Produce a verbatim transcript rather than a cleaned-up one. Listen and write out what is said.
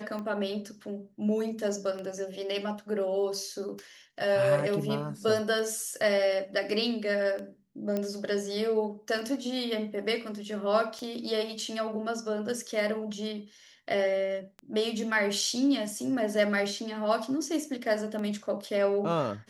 acampamento com muitas bandas. Eu vi Ney Matogrosso, uh, Ah, eu que vi massa. bandas é, da gringa, bandas do Brasil, tanto de M P B quanto de rock, e aí tinha algumas bandas que eram de é, meio de marchinha, assim, mas é marchinha rock. Não sei explicar exatamente qual que é o, Ah.